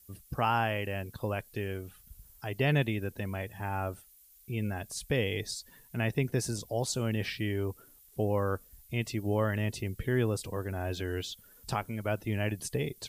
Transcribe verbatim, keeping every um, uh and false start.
pride and collective identity that they might have in that space. And I think this is also an issue for anti-war and anti-imperialist organizers talking about the United States,